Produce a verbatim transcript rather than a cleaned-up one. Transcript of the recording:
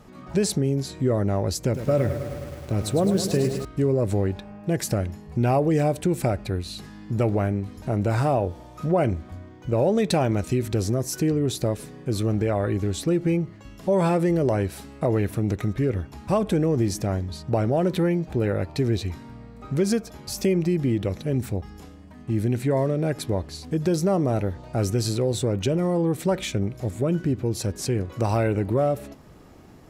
This means you are now a step better. That's one mistake you will avoid next time. Now we have two factors, the when and the how. When. The only time a thief does not steal your stuff is when they are either sleeping or having a life away from the computer. How to know these times? By monitoring player activity. Visit steam d b dot info. Even if you are on an Xbox, it does not matter, as this is also a general reflection of when people set sail. The higher the graph,